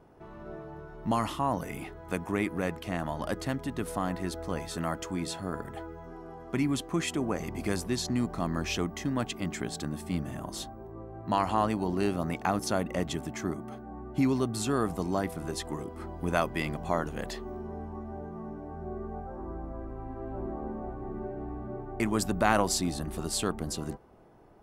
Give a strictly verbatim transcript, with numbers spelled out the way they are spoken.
Marhali, the great red camel, attempted to find his place in Artui's herd, but he was pushed away because this newcomer showed too much interest in the females. Marhali will live on the outside edge of the troop. He will observe the life of this group without being a part of it. It was the battle season for the serpents of the